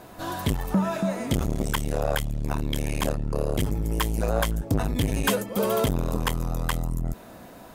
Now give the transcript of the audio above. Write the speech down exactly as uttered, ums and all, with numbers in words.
Mamma mia, mamma mia, mamma mia.